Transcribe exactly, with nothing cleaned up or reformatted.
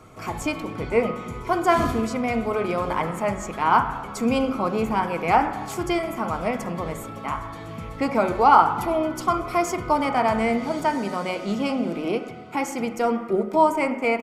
가치 토크 등 현장 중심의 행보를 이어온 안산시가 주민 건의사항에 대한 추진 상황을 점검했습니다. 그 결과 총 천팔십 건에 달하는 현장 민원의 이행률이 팔십이 점 오 퍼센트에